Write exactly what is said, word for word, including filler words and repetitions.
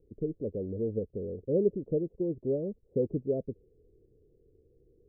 It tastes like a little victory. And if your credit scores grow, so could your opportunity.